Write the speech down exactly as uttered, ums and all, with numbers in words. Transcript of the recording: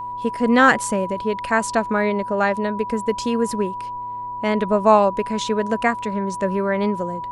He could not say that he had cast off Marya Nikolaevna because the tea was weak, and above all because she would look after him as though he were an invalid.